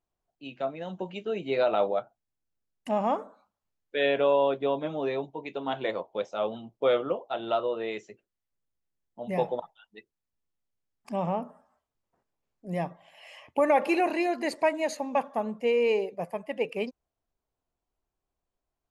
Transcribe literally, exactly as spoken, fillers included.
y camina un poquito y llega al agua. Ajá. Pero yo me mudé un poquito más lejos, pues a un pueblo al lado de ese, un poco Ya. más grande. Ajá. Ya. Bueno, aquí los ríos de España son bastante, bastante pequeños.